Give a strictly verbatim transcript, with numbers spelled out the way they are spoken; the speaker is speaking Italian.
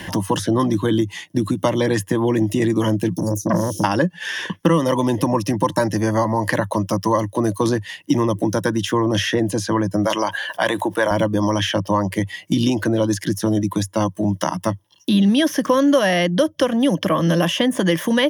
forse non di quelli di cui parlereste volentieri durante il pranzo Natale, però è un argomento molto importante. Vi avevamo anche raccontato alcune cose in una puntata di Ci vuole una scienza, se volete andarla a recuperare abbiamo lasciato anche il link nella descrizione di questa puntata. Il mio secondo è Doctor Neutron, la scienza del fumetto